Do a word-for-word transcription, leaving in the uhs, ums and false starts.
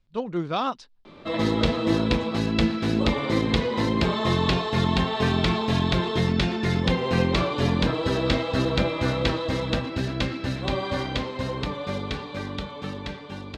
Don't do that.